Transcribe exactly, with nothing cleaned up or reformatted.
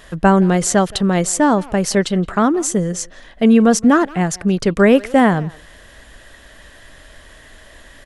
bound myself to myself by certain promises, and you must not ask me to break them.